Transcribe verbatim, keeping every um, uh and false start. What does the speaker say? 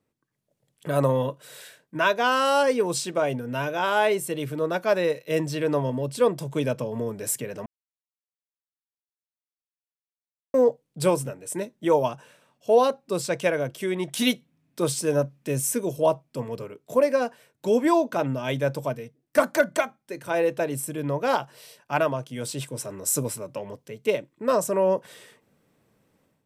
あの、長いお芝居の長いセリフの中で演じるのももちろん得意だと思うんですけれども、上手なんですね。要は、ほわっとしたキャラが急にキリッとしてなってすぐほわっと戻る。これがごびょうかんの間とかでガッガッガッって変えれたりするのが荒牧慶彦さんの凄さだと思っていて、まあその